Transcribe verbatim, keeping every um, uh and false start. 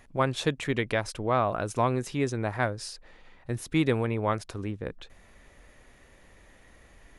One should treat a guest well as long as he is in the house, and speed him when he wants to leave it.